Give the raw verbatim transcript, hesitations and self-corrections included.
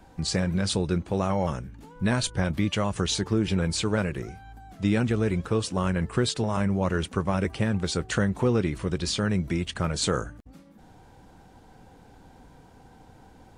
Sand nestled in Palawan, Naspan Beach offers seclusion and serenity. The undulating coastline and crystalline waters provide a canvas of tranquility for the discerning beach connoisseur.